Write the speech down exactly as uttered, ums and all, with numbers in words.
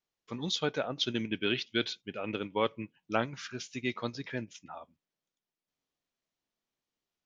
von uns heute anzunehmende Bericht wird, mit anderen Worten, langfristige Konsequenzen haben.